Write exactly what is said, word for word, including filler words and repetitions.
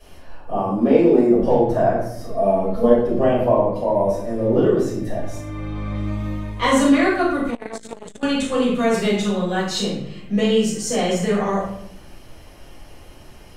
Uh, mainly the poll tax, uh, correct the grandfather clause, and the literacy test. As America prepares for the twenty twenty presidential election, Mays says there are